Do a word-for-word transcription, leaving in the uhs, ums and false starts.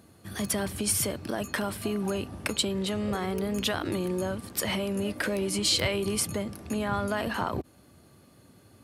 Like toffee, sip like coffee, wake up, change your mind and drop me. Love to hate me, crazy, shady, spin me all like hot.